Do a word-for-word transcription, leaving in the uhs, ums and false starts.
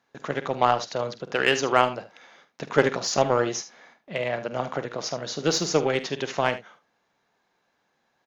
the critical milestones, but there is around the, the critical summaries and the non-critical summaries. So this is a way to define